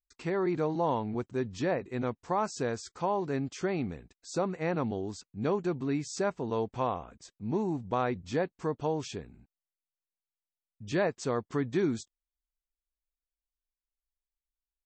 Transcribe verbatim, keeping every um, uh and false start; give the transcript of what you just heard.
carried along with the jet in a process called entrainment. Some animals, notably cephalopods, move by jet propulsion. Jets are produced